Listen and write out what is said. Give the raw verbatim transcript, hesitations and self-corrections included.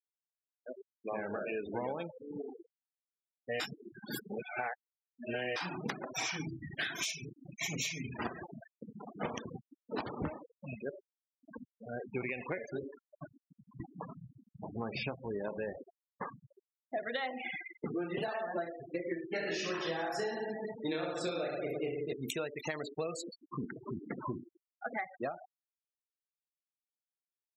Camera is rolling. Yep. All right, do it again quick. How's my shuffle out there? Every day. When you do that, like, get the short jabs in, you know, so like if, if, if you feel like the camera's close. Okay. Yeah?